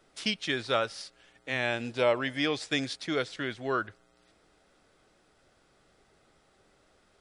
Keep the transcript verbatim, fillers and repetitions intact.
teaches us and uh, reveals things to us through his word.